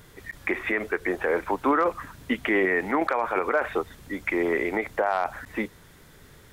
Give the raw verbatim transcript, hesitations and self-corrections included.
que siempre piensa en el futuro y que nunca baja los brazos, y que en esta situación